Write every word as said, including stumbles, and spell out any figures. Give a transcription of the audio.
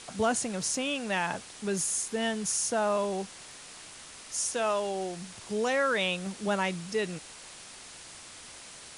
blessing of seeing that was then so, so glaring when I didn't.